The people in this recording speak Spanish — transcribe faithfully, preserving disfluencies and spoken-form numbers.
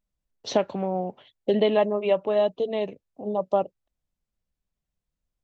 O sea, como el de la novia pueda tener una parte.